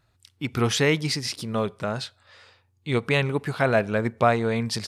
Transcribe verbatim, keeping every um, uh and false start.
η προσέγγιση της κοινότητας, η οποία είναι λίγο πιο χαλαρή. Δηλαδή πάει ο Angel